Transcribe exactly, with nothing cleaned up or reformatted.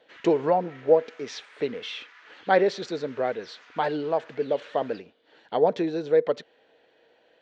to run what is finished. My dear sisters and brothers, my loved, beloved family, I want to use this very particular